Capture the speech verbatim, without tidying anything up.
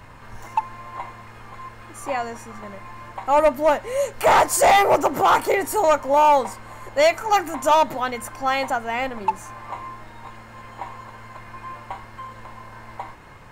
Let's see how this is gonna... Oh, the play. Can't see with the pocket until it glows. They collect the dump on its clients as enemies.